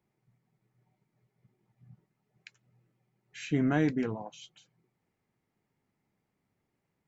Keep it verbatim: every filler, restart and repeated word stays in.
She may be lost.